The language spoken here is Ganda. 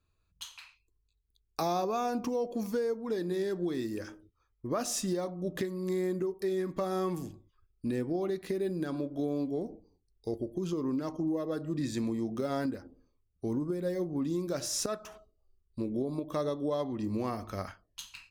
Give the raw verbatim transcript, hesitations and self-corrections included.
Abantu okuva ebule n'ebweya basiyagguka eŋŋendo empanvu ne boolekera e Namugongo okukuza olunaku lw'abajulizi mu Uganda olubeerayo buli nga ssatu mu gw'omukaaga gwa buli mwaka.